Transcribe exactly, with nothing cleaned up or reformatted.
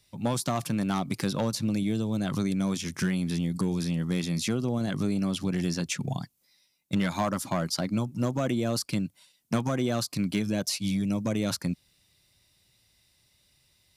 Most often than not, because ultimately you're the one that really knows your dreams and your goals and your visions. You're the one that really knows what it is that you want in your heart of hearts. Like no, nobody else can, nobody else can give that to you. Nobody else can